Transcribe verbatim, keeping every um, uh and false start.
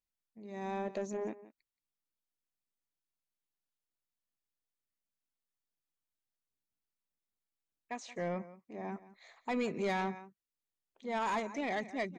Yeah, it doesn't. That's true. Yeah. I mean, yeah. Yeah, I think I think